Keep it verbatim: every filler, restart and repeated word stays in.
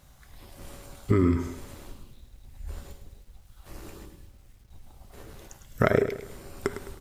Hmm. Right.